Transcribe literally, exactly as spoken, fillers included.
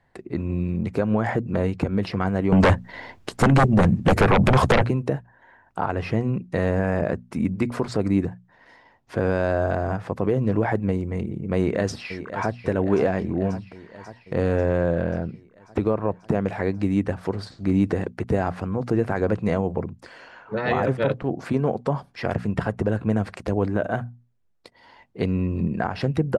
ان كام واحد ما يكملش معانا اليوم ده، كتير جدا. لكن ربنا اختارك انت علشان آه، يديك فرصة جديدة. ف... فطبيعي ان الواحد ما ي- ما ي- ما ييأسش حتى لو وقع يقوم. آه... تجرب تعمل حاجات جديدة، فرص جديدة بتاع. فالنقطة دي عجبتني قوي برضه. ده حقيقة وعارف فعلا. برضه في نقطة مش عارف انت خدت بالك منها في الكتاب ولا لأ، ان عشان تبدأ